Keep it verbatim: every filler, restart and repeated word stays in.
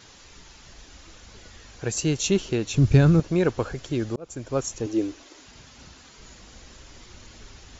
Россия-Чехия, чемпионат мира по хоккею двадцать двадцать один.